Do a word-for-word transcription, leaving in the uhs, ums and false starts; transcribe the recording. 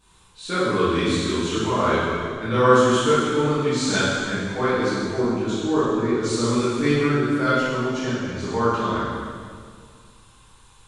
Several of these still survive, and are as respectable in descent and quite as important historically as some of the favored and fashionable champions of our time.